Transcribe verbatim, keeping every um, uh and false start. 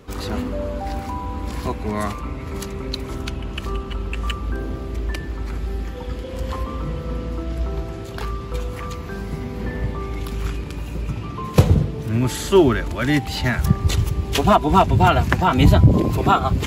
行，火锅。怎么瘦的？我的天！不怕不怕不怕了，不怕没事，不怕啊。